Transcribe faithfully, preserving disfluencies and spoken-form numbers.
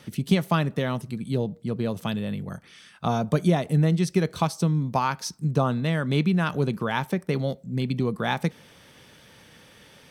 If you can't find it there, I don't think you'll you'll be able to find it anywhere. Uh, but yeah, and then just get a custom box done there. Maybe not with a graphic. They won't maybe do a graphic.